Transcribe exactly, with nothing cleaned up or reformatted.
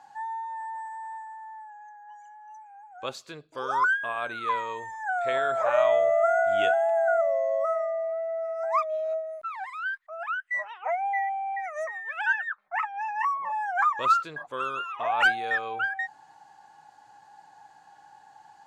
Bustin' Fur Audio, Pear Howl, Yip. Bustin' Fur Audio.